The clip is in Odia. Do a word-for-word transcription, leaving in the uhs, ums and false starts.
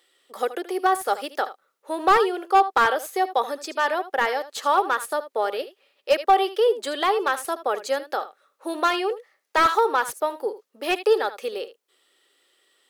ଘଟୁଥିବା ସହିତ ହୁମାୟୁନଙ୍କ ପାରସ୍ୟ ପହଞ୍ଚିବାର ପ୍ରାୟ ଛଅ ମାସ ପରେ, ଏପରିକି ଜୁଲାଇ ମାସ ପର୍ଯ୍ୟନ୍ତ ହୁମାୟୁନ ତାହମାସ୍ପଙ୍କୁ ଭେଟି ନଥିଲେ ।